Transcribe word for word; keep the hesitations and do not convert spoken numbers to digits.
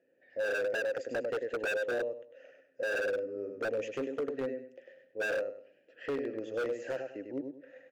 أثناء ارتباطات به مشکل خوردیم و خیلی روزهای سختی بود